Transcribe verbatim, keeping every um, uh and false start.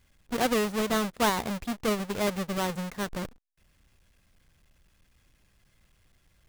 The others lay down flat and peeped over the edge of the rising carpet.